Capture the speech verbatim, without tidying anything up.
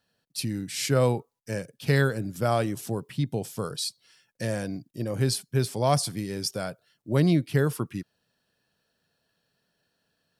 to show uh, care and value for people first. And, you know, his, his philosophy is that when you care for people,